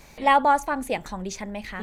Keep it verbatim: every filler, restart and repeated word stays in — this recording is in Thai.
แล้วบอสฟังเสียงของดิฉันไหมคะ